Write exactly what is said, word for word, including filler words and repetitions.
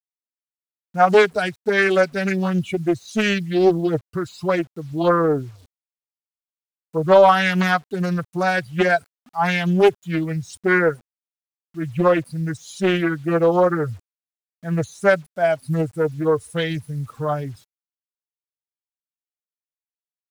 Now this I say, let anyone should deceive you with persuasive words. For though I am absent in the flesh, yet I am with you in spirit, rejoicing to see your good order and the steadfastness of your faith in Christ.